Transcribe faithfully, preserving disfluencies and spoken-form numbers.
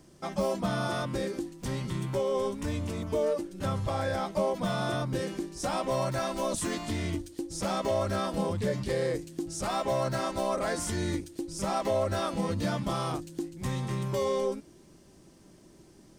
Oh mame, ringi bo, ringi bo, nampaya oh mame, sabona ngo sweetie, sabona ngo keke, sabona ngo rice, sabona ngo nyama, ringi bo.